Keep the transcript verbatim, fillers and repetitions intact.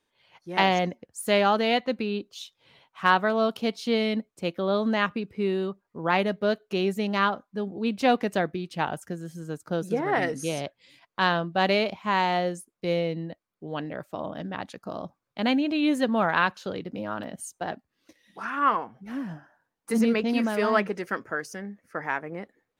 Yes. And stay all day at the beach, have our little kitchen, take a little nappy poo, write a book, gazing out. The we joke it's our beach house because this is as close yes. as we're going to get. Um, but it has been wonderful and magical. And I need to use it more, actually, to be honest. But wow. Yeah. Does it make you feel like a different person for having it?